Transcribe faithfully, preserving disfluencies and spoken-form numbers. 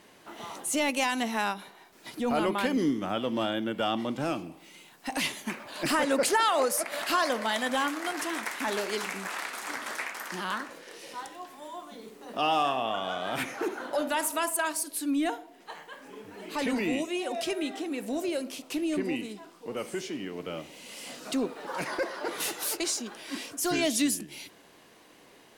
Sehr gerne, Herr junger Hallo Mann. Hallo Kim, hallo meine Damen und Herren. Hallo Klaus, hallo meine Damen und Herren. Hallo ihr Lieben. Na? Hallo Rovi. Ah. Und was, was sagst du zu mir? Hallo Kimi. Rovi und Kimi, Kimi, Wovi und Ki Kimi und Kimi. Wovi. Oder Fischi, oder... Du, Fischi. So, Fischi. Ihr Süßen.